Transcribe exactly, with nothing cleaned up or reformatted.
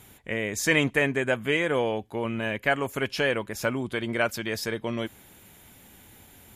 eh, se ne intende davvero con Carlo Freccero, che saluto e ringrazio di essere con noi.